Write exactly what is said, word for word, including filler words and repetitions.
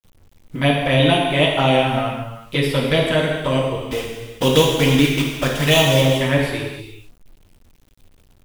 ਮੈਂ ਪਹਿਲਾਂ ਕਹਿ ਆਇਆ ਹਾਂ ਕਿ ਸੱਭਿਆਚਾਰਕ ਤੌਰ ਉੱਤੇ ਉਦੋਂ ਪਿੰਡੀ ਇੱਕ ਪਛੜਿਆ ਹੋਇਆ ਸ਼ਹਿਰ ਸੀ।